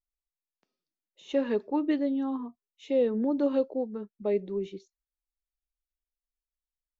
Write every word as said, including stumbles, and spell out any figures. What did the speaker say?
Що Гекубі до нього, що йому до Гекуби — байдужість.